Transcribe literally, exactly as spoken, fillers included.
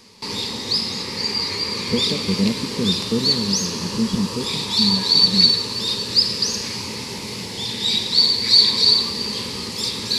Fotográfico de historia de la Revolución Francesa en la Sorbona.